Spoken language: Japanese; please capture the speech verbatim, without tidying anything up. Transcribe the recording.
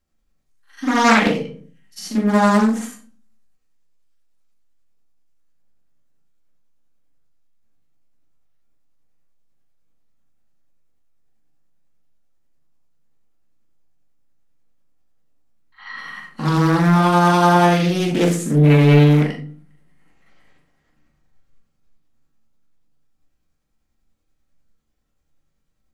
はい、します。ああ、いいですね。